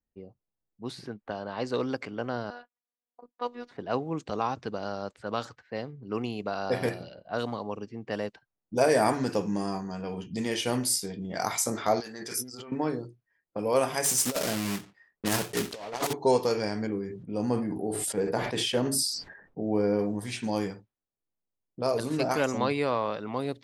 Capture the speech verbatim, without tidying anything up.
أيوه. بُص أنت أنا عايز أقول لك اللي أنا كنت أبيض في الأول، طلعت بقى اتصبغت فاهم، لوني بقى أغمق مرتين تلاتة. لا يا عم، طب ما, ما لو الدنيا شمس يعني احسن حل ان انت تنزل الميه. فلو انا حاسس لا يعني، يعني هت- انتوا على حسب القوة. طيب هيعملوا ايه اللي هم بيبقوا في تحت الشمس و- ومفيش ميه؟ لا اظن الفكرة احسن. المَيّة المَيّة